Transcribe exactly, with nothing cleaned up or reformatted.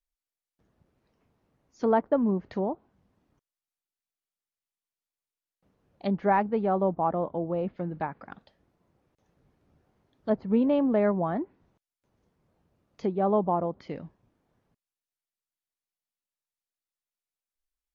Select the Move tool and drag the yellow bottle away from the background. Let's rename layer one to Yellow Bottle two.